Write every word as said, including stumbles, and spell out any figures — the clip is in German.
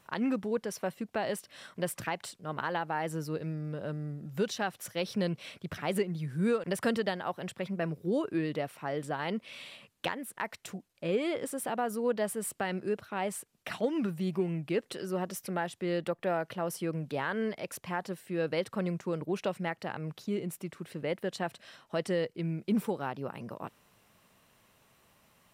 Angebot, das verfügbar ist. Und das treibt normalerweise so im ähm, Wirtschaftsrechnen die Preise in die Höhe. Und das könnte dann auch entsprechend beim Rohöl der Fall sein. Ganz aktuell ist es aber so, dass es beim Ölpreis kaum Bewegungen gibt. So hat es zum Beispiel Doktor Klaus-Jürgen Gern, Experte für Weltkonjunktur und Rohstoffmärkte am Kiel-Institut für Weltwirtschaft, heute im Inforadio eingeordnet.